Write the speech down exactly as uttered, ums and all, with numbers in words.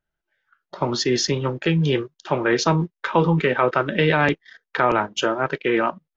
同時善用經驗、同理心、溝通技巧等 A I 較難掌握的技能